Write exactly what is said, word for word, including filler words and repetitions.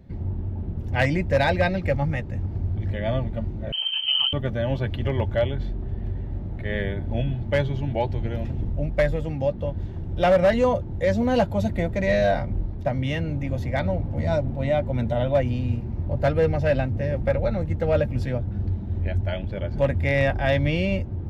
Ahí literal gana el que más mete. El que gana el que... Lo que tenemos aquí los locales, que un peso es un voto, creo, ¿no? Un peso es un voto. La verdad yo, es una de las cosas que yo quería también, digo, si gano voy a, voy a comentar algo ahí, o tal vez más adelante, pero bueno, aquí te voy a la exclusiva. Ya está, muchas gracias. Porque a mí,